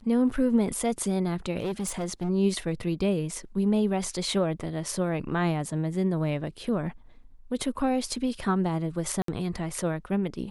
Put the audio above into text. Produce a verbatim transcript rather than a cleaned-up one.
No improvement sets in after A V I S has been used for three days, we may rest assured that a psoric miasm is in the way of a cure, which requires to be combated with some anti-psoric remedy.